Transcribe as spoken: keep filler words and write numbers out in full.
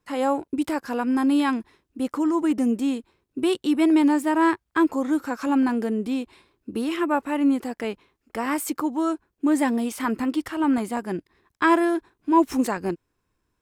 थायाव बिथा खालामनानै आं बेखौ लुबैदों दि बे इभेन्ट मेनेजारआ आंखौ रोखा खालामनांगोन दि बे हाबाफारिनि थाखाय गासिखौबो मोजाङै सानथांखि खालामनाय जागोन आरो मावफुंजागोन।